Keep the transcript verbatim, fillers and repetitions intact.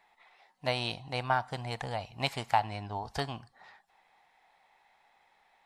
ได้ได้มากขึ้นเรื่อยๆนี่คือการเรียนรู้ซึ่ง